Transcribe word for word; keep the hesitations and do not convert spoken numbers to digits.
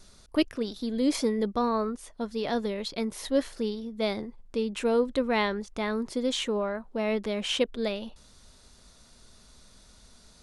Quickly he loosened the bonds of the others, and swiftly then they drove the rams down to the shore where their ship lay.